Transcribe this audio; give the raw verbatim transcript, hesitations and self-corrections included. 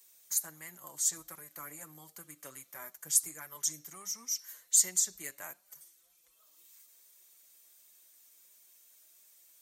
constantment al seu territori amb molta vitalitat, castigant els intrusos sense pietat.